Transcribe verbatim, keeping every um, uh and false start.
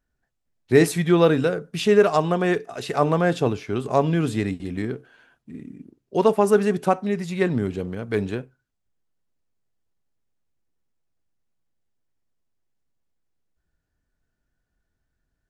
Reels videolarıyla bir şeyleri anlamaya şey anlamaya çalışıyoruz. Anlıyoruz yeri geliyor. Ee, O da fazla bize bir tatmin edici gelmiyor hocam ya bence.